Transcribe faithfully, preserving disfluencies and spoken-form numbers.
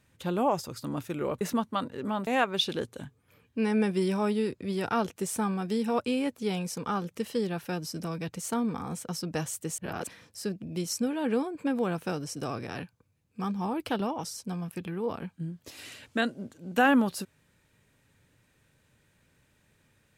kalas också när man fyller år. Det är som att man, man häver sig lite. Nej, men vi har ju vi har alltid samma. Vi har är ett gäng som alltid firar födelsedagar tillsammans. Alltså bästisar. Så vi snurrar runt med våra födelsedagar. Man har kalas när man fyller år. Mm. Men däremot så